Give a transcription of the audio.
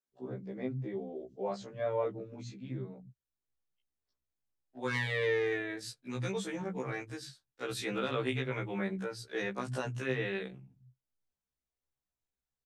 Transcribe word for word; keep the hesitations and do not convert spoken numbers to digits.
recurrentemente o, o has soñado algo muy seguido? Pues no tengo sueños recurrentes, pero siguiendo la lógica que me comentas, es bastante